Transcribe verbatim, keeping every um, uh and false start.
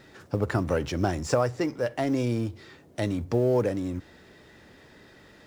have become very germane. So I think that any any board, any